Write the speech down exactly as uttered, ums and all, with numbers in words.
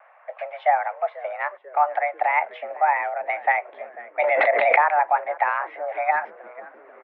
quindici euro a bustina contro i tre cinque euro dei vecchi. Quindi triplicare la quantità significa